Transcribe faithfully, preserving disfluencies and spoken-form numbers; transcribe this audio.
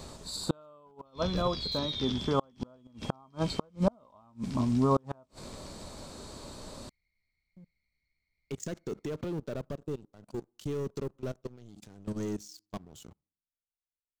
So uh, let me know what you think. If you feel like writing any comments, let me know. I'm, I'm really happy. Exacto, te iba a preguntar aparte del taco, ¿qué otro plato mexicano es famoso?